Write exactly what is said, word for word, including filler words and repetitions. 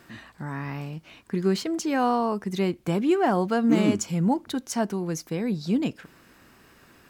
Right. 그리고 심지어 그들의 데뷔 앨범의 음. 제목조차도 was very unique.